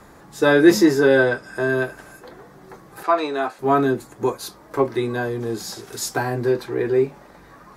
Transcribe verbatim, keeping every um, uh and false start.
So this is a, a funny enough one of what's probably known as a standard, really.